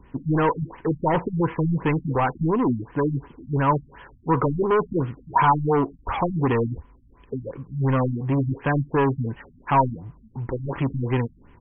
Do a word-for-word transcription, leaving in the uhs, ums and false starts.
you know, it's also the same thing for Black communities. There's, you know, regardless of how targeted, you know, these offenses and how Black people are getting